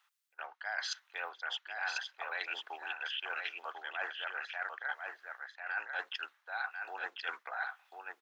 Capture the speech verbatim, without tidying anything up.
En el cas que els aspirants que alleguin publicacions o treballs de recerca han d'adjuntar un exemplar.